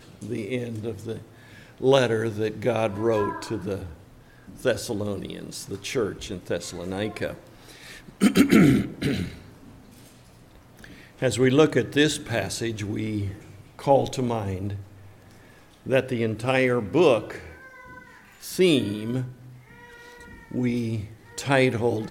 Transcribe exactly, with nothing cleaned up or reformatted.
the end of the letter that God wrote to the Thessalonians, the church in Thessalonica. As we look at this passage, we call to mind that the entire book theme we titled